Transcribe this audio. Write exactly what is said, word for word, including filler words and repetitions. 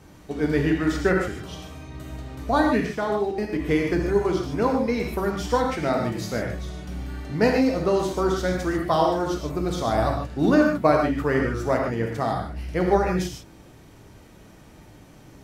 in the Hebrew Scriptures? Why did Shaul indicate that there was no need for instruction on these things? Many of those first century followers of the Messiah lived by the Creator's reckoning of time and were instructed